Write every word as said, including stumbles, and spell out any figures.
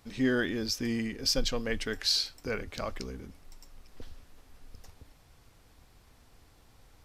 Here is the essential matrix that it calculated.